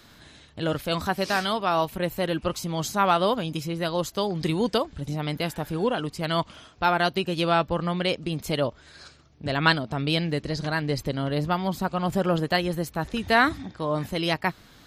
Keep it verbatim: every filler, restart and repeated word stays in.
El Orfeón Jacetano va a ofrecer el próximo sábado, veintiséis de agosto, un tributo precisamente a esta figura, Luciano Pavarotti, que lleva por nombre Vincheró, de la mano también de tres grandes tenores. Vamos a conocer los detalles de esta cita con Celia Caz.